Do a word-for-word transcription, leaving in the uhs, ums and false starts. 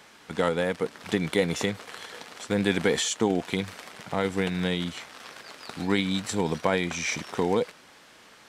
ago there, but didn't get anything. So then did a bit of stalking over in the reeds, or the bay as you should call it.